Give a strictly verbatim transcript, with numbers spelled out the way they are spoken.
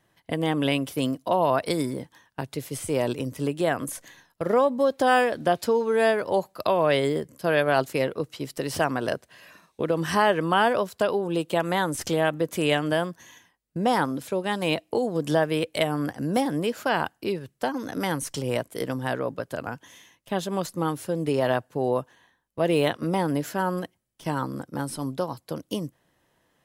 nämligen kring A I, artificiell intelligens. Robotar, datorer och A I tar över allt fler uppgifter i samhället. Och de härmar ofta olika mänskliga beteenden. Men frågan är, odlar vi en människa utan mänsklighet i de här robotarna? Kanske måste man fundera på vad det är människan kan men som datorn inte.